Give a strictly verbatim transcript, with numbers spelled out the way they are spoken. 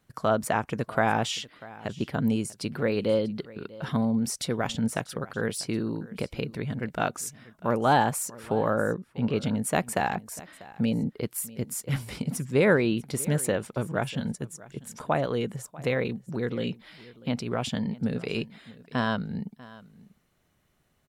clubs after the crash have become these degraded homes to Russian sex workers who get paid three hundred bucks or less for engaging in sex acts. I mean, it's it's it's very dismissive of Russians. It's it's quietly this very weirdly anti-Russian movie. Um,